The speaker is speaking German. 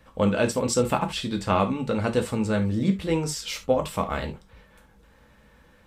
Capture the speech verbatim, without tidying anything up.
Und als wir uns dann verabschiedet haben, dann hat er von seinem Lieblingssportverein